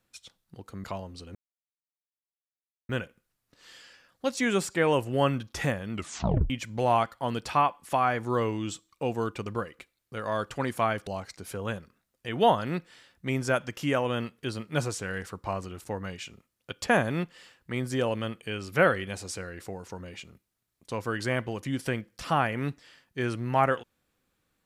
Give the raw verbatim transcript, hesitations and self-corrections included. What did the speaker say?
We'll come columns in a minute. Let's use a scale of one to ten to fit each block on the top five rows over to the break. There are twenty-five blocks to fill in. A one means that the key element isn't necessary for positive formation. A ten means the element is very necessary for formation. So for example, if you think time is moderately